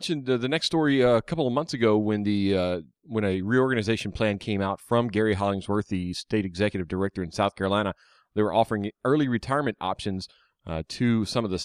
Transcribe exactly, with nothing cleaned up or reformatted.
mentioned uh, the next story uh, a couple of months ago when the uh, when a reorganization plan came out from Gary Hollingsworth, the state executive director in South Carolina. They were offering early retirement options uh, to some of the